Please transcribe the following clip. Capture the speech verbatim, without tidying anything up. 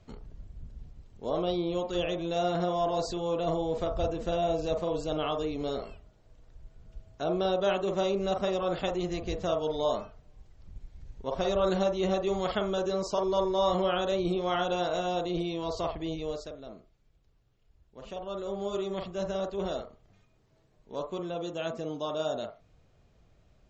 ومن يطع الله ورسوله فقد فاز فوزا عظيما. أما بعد، فإن خير الحديث كتاب الله، وخير الهدي هدي محمد صلى الله عليه وعلى آله وصحبه وسلم، وشر الأمور محدثاتها، وكل بدعة ضلالة،